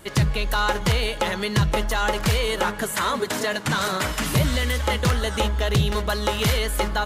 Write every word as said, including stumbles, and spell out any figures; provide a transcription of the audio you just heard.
चक्के कार दे एवें नक चाड़ के रख सांभ चढ़ता मिलन ते डुलदी करीम बल्लीए सीधा